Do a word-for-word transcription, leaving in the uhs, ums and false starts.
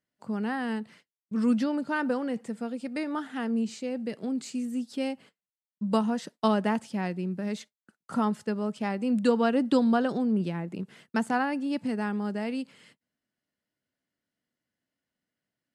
کنن رجوع میکنن به اون اتفاقی که ببین ما همیشه به اون چیزی که باهاش عادت کردیم، بهش کامفتبل کردیم، دوباره دنبال اون میگردیم. مثلا اگه یه پدر مادری